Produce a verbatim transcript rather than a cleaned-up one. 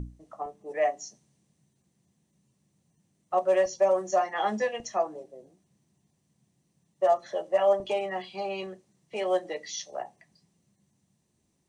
in Konkurrenzen. Aber es wollen seine andere Talmidim, welche wollen gehen heim feelendig schlecht.